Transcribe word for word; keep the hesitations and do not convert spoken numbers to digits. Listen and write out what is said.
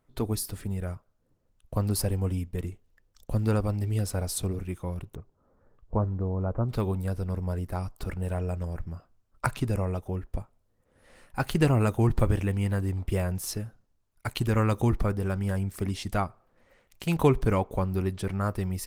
Tutto questo finirà quando saremo liberi, quando la pandemia sarà solo un ricordo, quando la tanto agognata normalità tornerà alla norma. A chi darò la colpa? A chi darò la colpa per le mie inadempienze? A chi darò la colpa della mia infelicità? Chi incolperò quando le giornate mi